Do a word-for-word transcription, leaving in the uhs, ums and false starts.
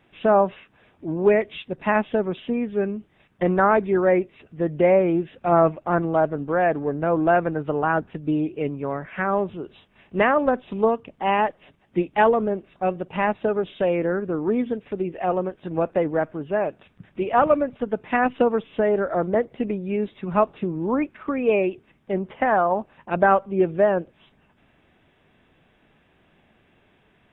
itself, which the Passover season inaugurates the days of unleavened bread, where no leaven is allowed to be in your houses. Now let's look at the elements of the Passover Seder, the reason for these elements and what they represent. The elements of the Passover Seder are meant to be used to help to recreate and tell about the events